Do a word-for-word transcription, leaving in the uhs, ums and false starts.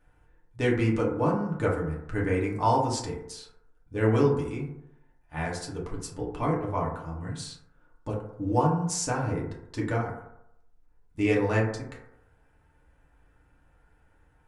There be but one government pervading all the states. There will be, as to the principal part of our commerce, but one side to guard, the Atlantic